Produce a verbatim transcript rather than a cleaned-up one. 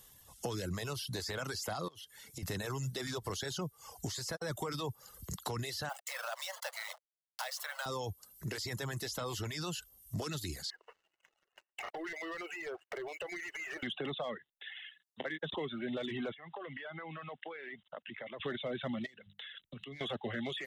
o de al menos de ser arrestados y tener un debido proceso. ¿Usted está de acuerdo con esa herramienta que ha estrenado recientemente Estados Unidos? Buenos días. Julio, muy buenos días. Pregunta muy difícil y usted lo sabe. Varias cosas. En la legislación colombiana uno no puede aplicar la fuerza de esa manera. Nosotros nos acogemos